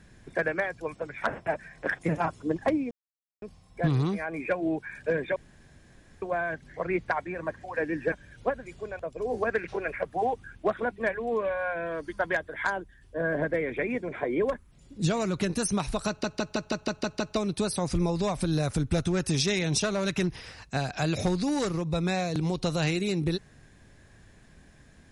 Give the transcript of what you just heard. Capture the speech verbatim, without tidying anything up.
سلامات وما فماش حتى اختراق من أي كان يعني جو جو وحرية التعبير مكفولة للجميع، وهذا اللي كنا ننظروه وهذا اللي كنا نحبوه وخلطنا له بطبيعة الحال. هدايا جيد ونحيوه. جوال لو كان تسمح فقط نتوسعوا في الموضوع في في البلاتوات الجاية إن شاء الله، ولكن الحضور ربما المتظاهرين بال